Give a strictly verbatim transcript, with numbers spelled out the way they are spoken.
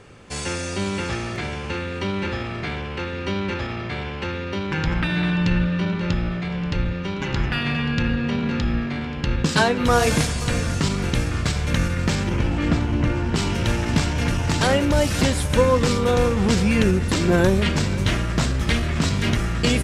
I might, I might just fall in love with you tonight.